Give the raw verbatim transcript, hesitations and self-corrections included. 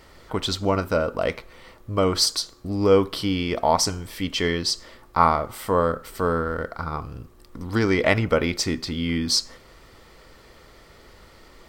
which is one of the like most low-key awesome features uh, for for um, really anybody to, to use.